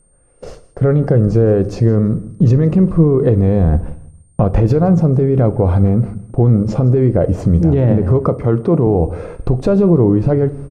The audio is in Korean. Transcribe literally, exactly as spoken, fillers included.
그러니까 이제 지금 이재명 캠프에는 어, 대전한 선대위라고 하는 본 선대위가 있습니다. 예. 근데 그것과 별도로 독자적으로 의사결